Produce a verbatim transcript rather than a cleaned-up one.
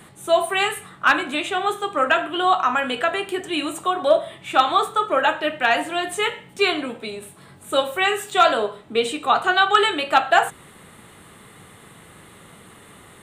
So friends, আমি যে সমস্ত প্রোডাক্টগুলো আমার মেকআপের ক্ষেত্রে ইউজ করব সমস্ত প্রোডাক্টের প্রাইস রয়েছে টেন রুপিস। সো ফ্রেন্ডস, চলো বেশি কথা না বলে মেকআপটা